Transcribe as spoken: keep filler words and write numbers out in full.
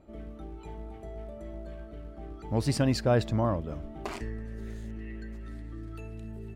Mostly sunny skies tomorrow, though.